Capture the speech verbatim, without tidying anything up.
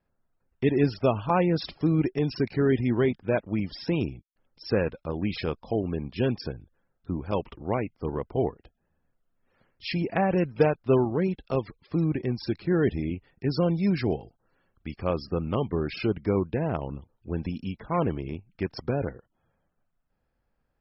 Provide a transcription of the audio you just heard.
"It is the highest food insecurity rate that we've seen," said Alicia Coleman Jensen, who helped write the report. She added that the rate of food insecurity is unusual because the numbers should go down when the economy gets better.